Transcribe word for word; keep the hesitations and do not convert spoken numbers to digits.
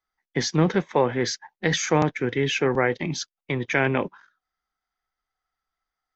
He is noted for his extrajudicial writings in the journal.